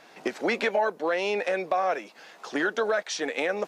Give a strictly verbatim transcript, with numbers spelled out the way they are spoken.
If we give our brain and body clear direction and the